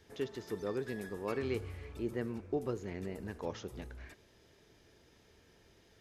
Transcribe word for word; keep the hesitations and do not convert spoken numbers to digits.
Češće su Beograđani govorili idem u bazene na Košutnjak.